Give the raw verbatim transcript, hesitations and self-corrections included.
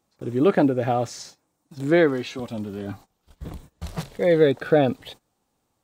But if you look under the house, it's very, very short under there. Very, very cramped.